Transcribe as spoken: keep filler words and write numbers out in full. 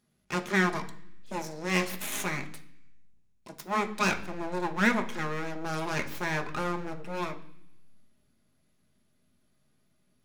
I called it his last shot. It's worked out from a little watercolor I made outside Elm and Grim.